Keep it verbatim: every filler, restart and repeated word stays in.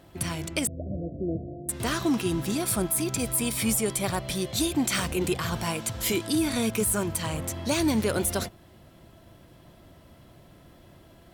ist Darum gehen wir von C T C Physiotherapie jeden Tag in die Arbeit. Für Ihre Gesundheit. Lernen wir uns doch